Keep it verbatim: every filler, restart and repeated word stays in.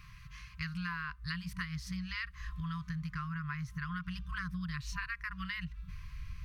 Es la, la lista de Schindler, una auténtica obra maestra, una película dura. Sara Carbonell.